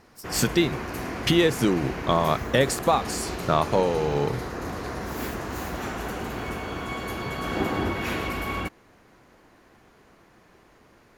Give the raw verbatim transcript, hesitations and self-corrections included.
Steam、P S 五 啊、呃、Xbox， 然后